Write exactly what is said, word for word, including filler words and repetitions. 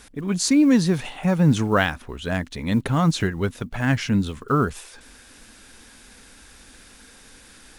It would seem as if heaven's wrath was acting in concert with the passions of earth.